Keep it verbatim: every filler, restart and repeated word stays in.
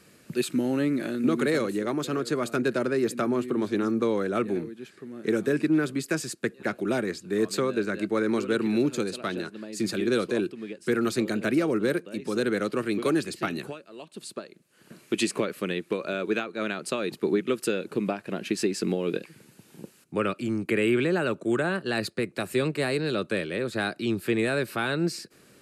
No creo, llegamos anoche bastante tarde y estamos promocionando el álbum. El hotel tiene unas vistas espectaculares, de hecho, desde aquí podemos ver mucho de España, sin salir del hotel, pero nos encantaría volver y poder ver otros rincones de España. Bueno, increíble la locura, la expectación que hay en el hotel, ¿eh? O sea, infinidad de fans.